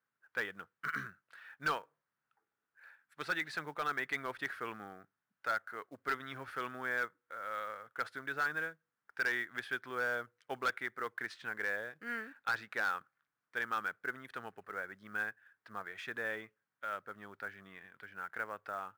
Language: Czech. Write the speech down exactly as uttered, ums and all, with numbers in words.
To je jedno. No, v podstatě, když jsem koukal na making of těch filmů, tak u prvního filmu je uh, costume designer, který vysvětluje obleky pro Christiana Greje mm. a říká, tady máme první, v tom ho poprvé vidíme, tmavě šedej, uh, pevně utažený, utažená kravata,